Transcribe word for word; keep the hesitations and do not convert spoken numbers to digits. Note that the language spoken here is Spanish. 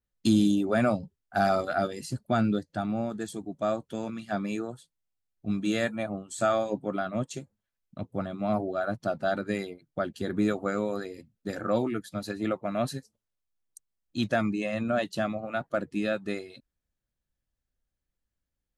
Y bueno, a, a veces cuando estamos desocupados todos mis amigos, un viernes o un sábado por la noche, nos ponemos a jugar hasta tarde cualquier videojuego de, de Roblox, no sé si lo conoces, y también nos echamos unas partidas de,